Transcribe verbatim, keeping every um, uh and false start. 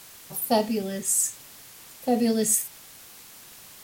fabulous, fabulous